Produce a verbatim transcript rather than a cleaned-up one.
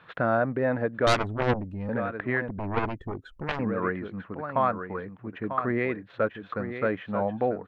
This time Ben had got his wind again and appeared to be ready to explain the reasons for the conflict which had created such a sensation on board.